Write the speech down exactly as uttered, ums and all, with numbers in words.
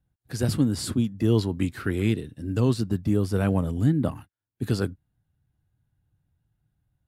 because that's when the sweet deals will be created. And those are the deals that I want to lend on because a